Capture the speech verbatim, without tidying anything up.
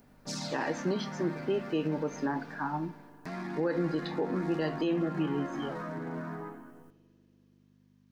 Da es nicht zum Krieg gegen Russland kam, wurden die Truppen wieder demobilisiert.